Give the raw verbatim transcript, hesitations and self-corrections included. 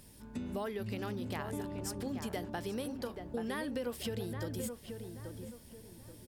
Voglio che in ogni casa spunti dal pavimento un albero fiorito di